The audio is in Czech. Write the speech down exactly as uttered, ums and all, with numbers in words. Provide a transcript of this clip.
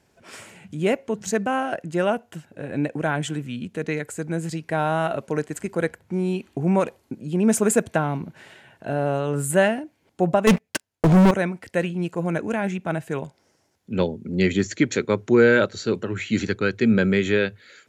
Je potřeba dělat neurážlivý, tedy jak se dnes říká, politicky korektní humor. Jinými slovy se ptám, lze pobavit humorem, který nikoho neuráží, pane Filo? No, mě vždycky překvapuje, a to se opravdu šíří takové ty memy, že